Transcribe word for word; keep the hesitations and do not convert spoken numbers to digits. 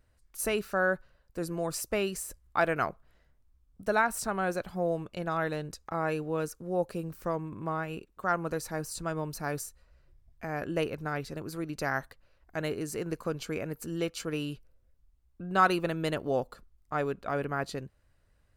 safer, there's more space, I don't know. The last time I was at home in Ireland, I was walking from my grandmother's house to my mum's house uh, late at night, and it was really dark, and it is in the country, and it's literally not even a minute walk, I would I would imagine.